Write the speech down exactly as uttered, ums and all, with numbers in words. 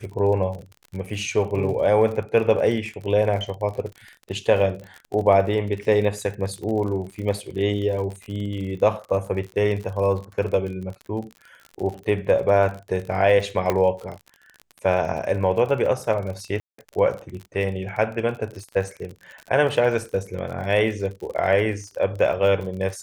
في كورونا ومفيش شغل، و- أو أنت بترضى بأي شغلانة عشان خاطر تشتغل، وبعدين بتلاقي نفسك مسؤول وفي مسؤولية وفي ضغطة، فبالتالي أنت خلاص بترضى بالمكتوب وبتبدأ بقى تتعايش مع الواقع. فالموضوع ده بيأثر على نفسيتك وقت للتاني لحد ما أنت تستسلم. أنا مش عايز أستسلم، أنا عايز أكو- عايز أبدأ أغير من نفسي.